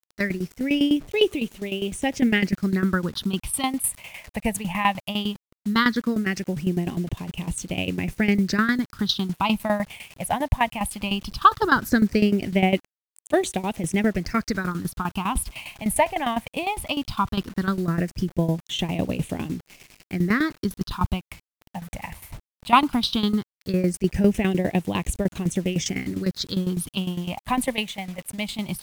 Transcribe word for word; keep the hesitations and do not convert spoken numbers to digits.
thirty-three, three three three, such a magical number, which makes sense because we have a magical, magical human on the podcast today. My friend John Christian Pfeiffer is on the podcast today to talk about something that, first off, has never been talked about on this podcast, and second off, is a topic that a lot of people shy away from, and that is the topic of death. John Christian is the co-founder of Larkspur Conservation, which is a conservation that's mission is to